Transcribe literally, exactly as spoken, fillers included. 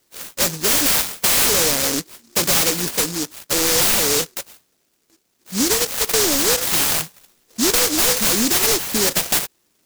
if you're not following the God that you say you love, you don't have to live how. You don't live how. You don't see what the